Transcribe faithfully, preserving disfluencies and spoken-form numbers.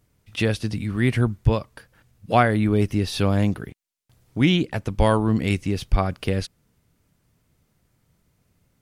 suggested that you read her book, Why Are You Atheists So Angry? We at the Barroom Atheist Podcast